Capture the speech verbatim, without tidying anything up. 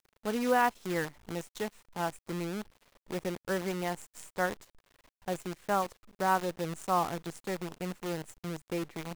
"What are you at here, Mischief?" asked Denis, with an Irving-esque start, as he felt rather than saw a disturbing influence in his daydream.